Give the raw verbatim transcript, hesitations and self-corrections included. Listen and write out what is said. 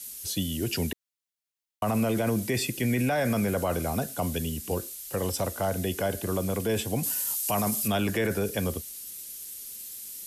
CEO ചൂണ്ടി. പണം നൽകാൻ ഉദ്ദേശിക്കുന്നില്ല എന്ന നിലപാടിലാണ് കമ്പനി ഇപ്പോൾ. ഫെഡറൽ സർക്കാരിൻ്റെ ഇക്കാര്യത്തിലുള്ള നിർദ്ദേശവും പണം നൽകരുത് എന്നത്